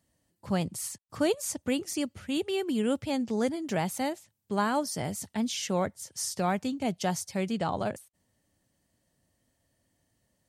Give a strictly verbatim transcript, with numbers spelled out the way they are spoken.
Quince. Quince brings you premium European linen dresses, blouses, and shorts starting at just thirty dollars.